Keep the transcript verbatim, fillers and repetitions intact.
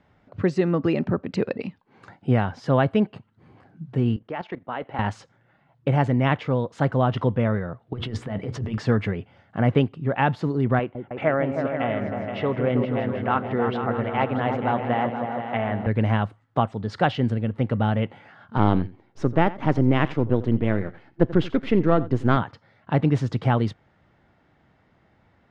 presumably in perpetuity. Yeah. So I think the gastric bypass, it has a natural psychological barrier, which is that it's a big surgery. And I think you're absolutely right. Parents and children and doctors are going to agonize about that, and they're going to have thoughtful discussions, and they're going to think about it. Um, so that has a natural built-in barrier. The prescription drug does not. I think this is to Callie's